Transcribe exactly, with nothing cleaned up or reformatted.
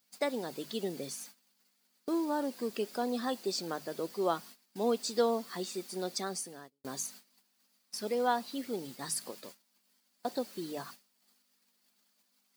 したりができるんです。運悪く血管に入ってしまった毒はもう一度排泄のチャンスがあります。それは皮膚に出すこと。アトピーや